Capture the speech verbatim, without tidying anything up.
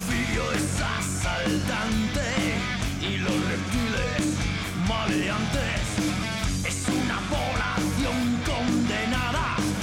Fío es asaltante y los reptiles maleantes. Es una población condenada